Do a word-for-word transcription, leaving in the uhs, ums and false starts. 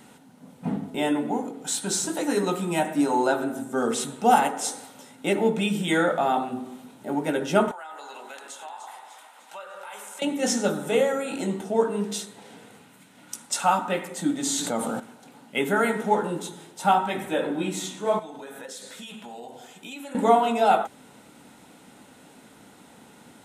And we're specifically looking at the eleventh verse, but it will be here, um, and we're going to jump around a little bit and talk. But I think this is a very important topic to discover. A very important topic that we struggle with as people, even growing up.